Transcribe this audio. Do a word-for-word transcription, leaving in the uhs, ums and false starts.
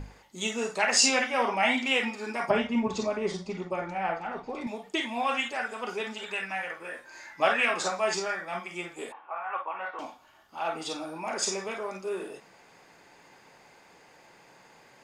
இது கடைசி வரைக்கும் அவர் மைண்ட்லேயே இருந்துட்டு இருந்தால் பைத்தியம் முடிச்ச மாதிரியே சுற்றிட்டு இருப்பாருங்க. அதனால் போய் முட்டி மோதிட்டு அதுக்கப்புறம் தெரிஞ்சுக்கிட்டு என்னங்கிறது மறுபடியும் அவர் சம்பாதிச்சுதான் நம்பிக்கை இருக்குது, அதனால் பண்ணட்டும் அப்படின்னு சொன்னாங்க. இது மாதிரி சில பேர் வந்து